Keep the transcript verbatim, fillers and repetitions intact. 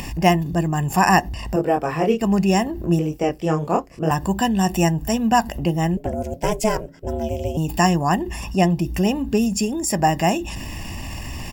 dan bermanfaat. Beberapa hari kemudian, militer Tiongkok melakukan latihan tembak dengan peluru tajam mengelilingi Taiwan yang diklaim Beijing sebagai